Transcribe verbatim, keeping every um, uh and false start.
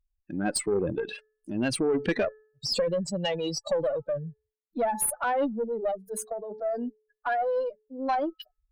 And that's where it ended. And that's where we pick up. Straight into nineties cold open. Yes, I really love this cold open. I like